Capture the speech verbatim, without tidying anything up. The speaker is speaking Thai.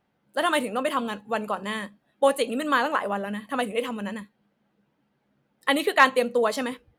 แล้วทำไมถึงต้องไปทำงานวันก่อนหน้าโปรเจกต์นี้มันมาตั้งหลายวันแล้วนะทำไมถึงได้ทำวันนั้นอ่ะอันนี้คือการเตรียมตัวใช่ไหม